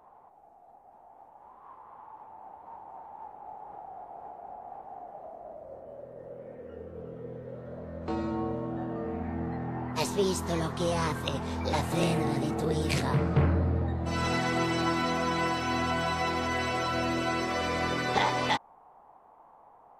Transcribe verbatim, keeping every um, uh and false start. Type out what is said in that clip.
¿Has visto lo que hace la cena de tu hija?